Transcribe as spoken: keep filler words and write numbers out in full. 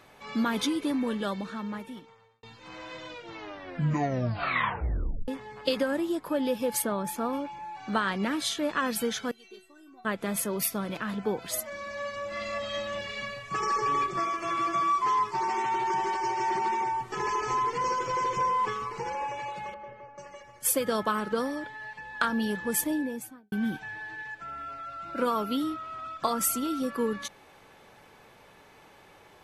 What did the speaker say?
مجید ملا محمدی. نه. اداره کل حفظ آثار و نشر ارزش‌های دفاع مقدس استان البرز. صدا بردار امیر حسین سلیمی. راوی آسیه گرج.